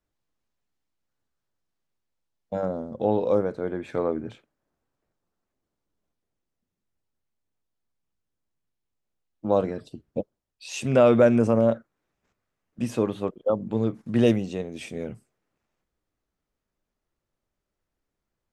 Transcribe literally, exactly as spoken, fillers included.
Ha, o evet öyle bir şey olabilir. Var gerçekten. Şimdi abi ben de sana bir soru soracağım. Bunu bilemeyeceğini düşünüyorum.